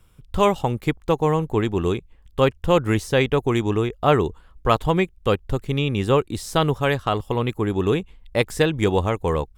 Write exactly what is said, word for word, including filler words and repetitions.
তথ্যৰ সংক্ষিপ্তকৰণ কৰিবলৈ, তথ্য দৃশ্যায়িত কৰিবলৈ, আৰু প্ৰাথমিক তথ্যখিনি নিজৰ ইচ্ছানুসাৰে সালসলনি কৰিবলৈ এক্সেল ব্যৱহাৰ কৰক।